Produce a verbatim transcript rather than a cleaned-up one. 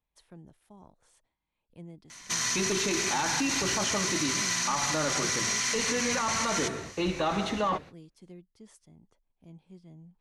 from the false in the কিন্তু সেই একই প্রশাসনকে দিয়ে আপনারা করেছেন এই ট্রেনিংটা আপনাদের এই দাবি ছিল to their distant and hidden